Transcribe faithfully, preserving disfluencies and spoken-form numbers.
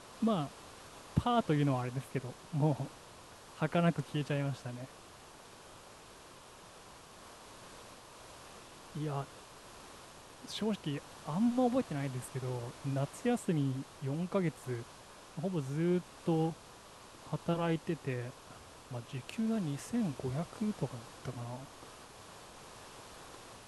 まあパーというのはあれですけど、もう儚く消えちゃいましたね。いや、正直あんま覚えてないですけど、夏休みよんかげつほぼずーっと働いてて、まあ、時給がにせんごひゃくとかだったかな。